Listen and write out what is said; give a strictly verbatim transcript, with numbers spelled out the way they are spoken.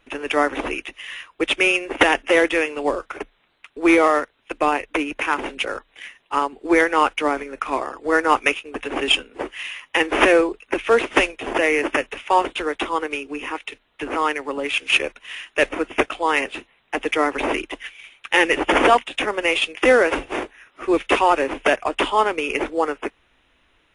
in the driver's seat, which means that they're doing the work. We are the, by, the passenger. Um, we're not driving the car. We're not making the decisions. And so the first thing to say is that to foster autonomy, we have to design a relationship that puts the client at the driver's seat. And it's the self-determination theorists who have taught us that autonomy is one of the